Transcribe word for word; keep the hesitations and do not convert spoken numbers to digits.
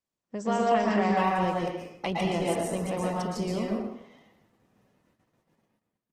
There's a lot of times where I have like ideas of things I want to do,